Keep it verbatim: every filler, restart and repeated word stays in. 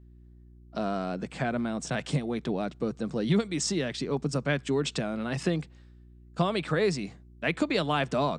uh, the Catamounts, and I can't wait to watch both them play. U M B C actually opens up at Georgetown, and I think, call me crazy, that could be a live dog.